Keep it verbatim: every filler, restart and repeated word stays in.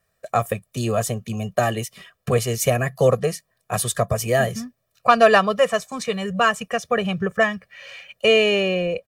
afectivas, sentimentales, pues eh, sean acordes a sus capacidades. Uh-huh. Cuando hablamos de esas funciones básicas, por ejemplo, Frank, eh,